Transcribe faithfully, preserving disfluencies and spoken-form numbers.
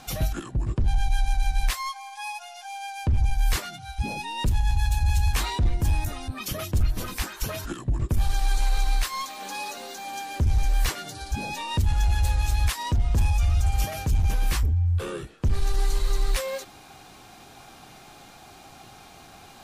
Get with it.